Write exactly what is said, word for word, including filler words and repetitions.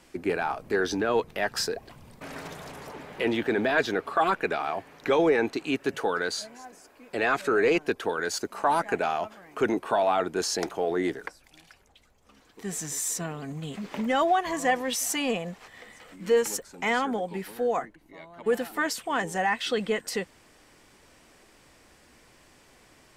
to get out. There's no exit. And you can imagine a crocodile go in to eat the tortoise, and after it ate the tortoise, the crocodile couldn't crawl out of this sinkhole either. This is so neat. No one has ever seen this animal before. We're the first ones that actually get to